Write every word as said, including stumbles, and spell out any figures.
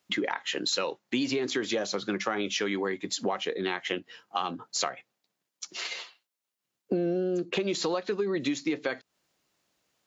to action. So the easy answer is yes. I was going to try and show you where you could watch it in action. Um, sorry. Mm, can you selectively reduce the effect